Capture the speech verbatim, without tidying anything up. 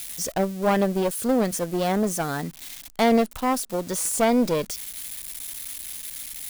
of one of the affluents of the Amazon, and if possible descended